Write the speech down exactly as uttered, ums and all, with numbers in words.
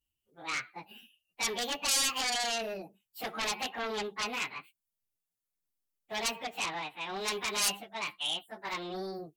También está el chocolate con empanadas. ¿Tú lo has escuchado? Esa, una empanada de chocolate. Eso para mí